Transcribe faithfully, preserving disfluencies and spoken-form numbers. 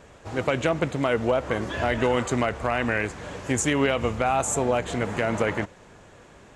If I jump into my weapon, I go into my primaries. You can see we have a vast selection of guns I can